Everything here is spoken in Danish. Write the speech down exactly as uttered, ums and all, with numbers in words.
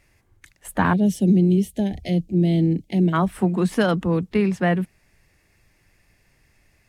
starter som minister, at man er meget fokuseret på dels, hvad er det